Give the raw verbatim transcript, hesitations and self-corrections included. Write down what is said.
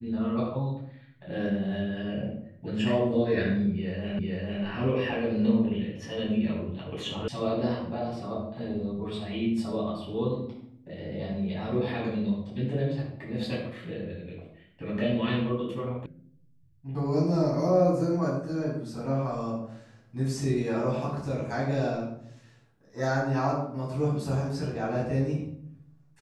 ان انا اروحهم. آه وان شاء الله يعني آه هروح حاجه منهم السنه دي او او الشهر، سواء دهب بقى، سواء آه بورسعيد، سواء اسوان. آه يعني هروح حاجه منهم. طب انت نفسك نفسك في في مكان معين برضو تروحه؟ هو انا اه زي ما قلت لك بصراحة، نفسي اروح اكتر حاجة. يعني اقعد مطروح بصراحة، نفسي ارجع لها تاني.